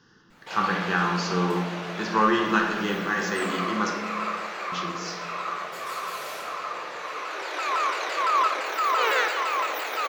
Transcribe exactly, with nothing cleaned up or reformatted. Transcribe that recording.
up and down. So it's probably like again when I say it, it must be